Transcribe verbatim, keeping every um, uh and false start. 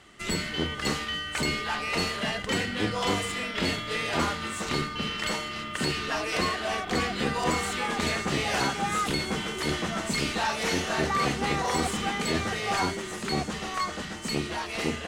Si la guerra es buen negocio, invierte a tu sí. Si la guerra es buen negocio, invierte a tu sí. Si la guerra es buen negocio, invierte a tu sí. Si la guerra